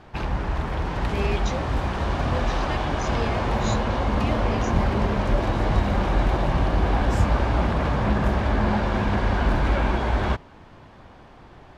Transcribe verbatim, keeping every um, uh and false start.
De hecho, muchos la consideran un suburbio de Estambul.